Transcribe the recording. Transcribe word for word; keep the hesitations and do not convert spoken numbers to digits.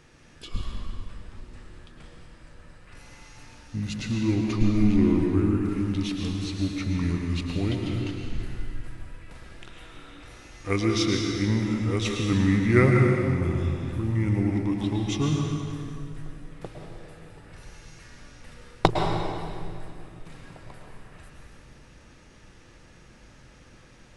These two little tools are very indispensable to me at this point. As I say, as for the media, bring me in a little bit closer.